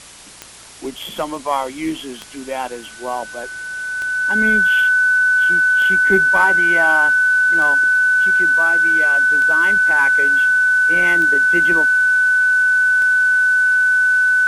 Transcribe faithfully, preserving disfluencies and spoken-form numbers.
which some of our users do that as well. But I mean, she she, she could buy the uh, you know she could buy the uh, design package and the digital